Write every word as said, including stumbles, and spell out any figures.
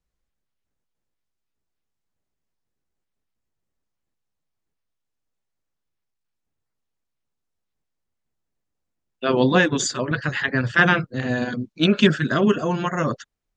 لا والله، بص هقول لك على حاجه. انا فعلا آه، يمكن في الاول اول مره